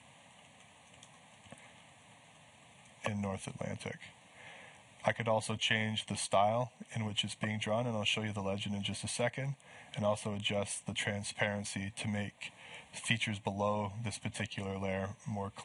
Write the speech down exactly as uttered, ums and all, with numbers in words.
in North Atlantic. I could also change the style in which it's being drawn, and I'll show you the legend in just a second, and also adjust the transparency to make features below this particular layer more clear.